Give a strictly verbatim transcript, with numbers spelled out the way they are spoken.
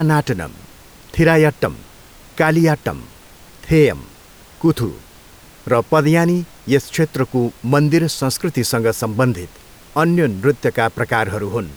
नाटनम, थिरायट्टम, कालियाट्टम, थेयम, कुथु र पदयानी यस क्षेत्रको मन्दिर संस्कृतिसँग सम्बन्धित अन्य नृत्यका प्रकारहरू हुन्।